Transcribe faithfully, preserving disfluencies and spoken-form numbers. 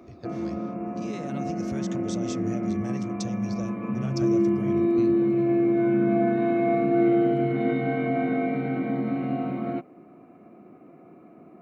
haven't we? Yeah, and I think the first conversation we have as a management team is that we don't take that for granted.